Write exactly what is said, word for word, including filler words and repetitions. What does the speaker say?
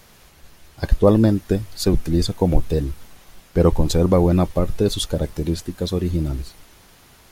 Actualmente se utiliza como hotel, pero conserva buena parte de sus características originales.